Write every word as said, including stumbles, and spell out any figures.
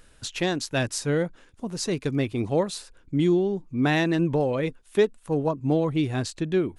Chance that, sir, for the sake of making horse, mule, man, and boy fit for what more he has to do.